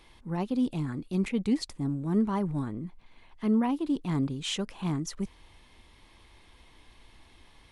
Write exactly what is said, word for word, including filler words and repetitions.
Raggedy Ann introduced them one by one, and Raggedy Andy shook hands with